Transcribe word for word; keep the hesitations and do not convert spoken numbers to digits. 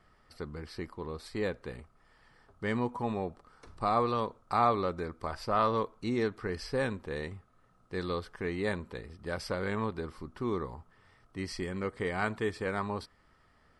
Hasta el versículo siete. Vemos como Pablo habla del pasado y el presente de los creyentes. Ya sabemos del futuro, diciendo que antes éramos